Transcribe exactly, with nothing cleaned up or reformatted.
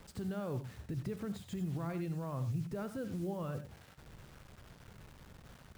to know the difference between right and wrong. He doesn't want